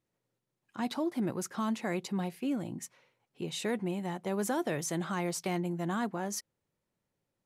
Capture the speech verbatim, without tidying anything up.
I told him it was contrary to my feelings. He assured me that there was others in higher standing than I was